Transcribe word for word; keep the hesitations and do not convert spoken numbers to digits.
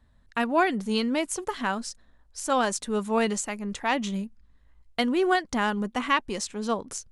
I warned the inmates of the house, so as to avoid a second tragedy, and we went down with the happiest results.